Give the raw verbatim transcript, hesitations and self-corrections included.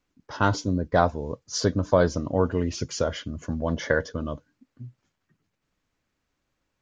Passing the gavel signifies an orderly succession from one chair to another.